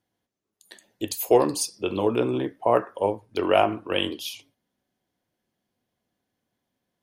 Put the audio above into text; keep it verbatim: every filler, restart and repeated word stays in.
It forms the northerly part of the Ram Range.